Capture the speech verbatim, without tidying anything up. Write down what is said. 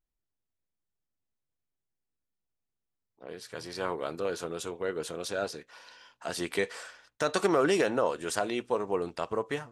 No es que así sea jugando, eso no es un juego, eso no se hace. Así que, tanto que me obligan, no, yo salí por voluntad propia,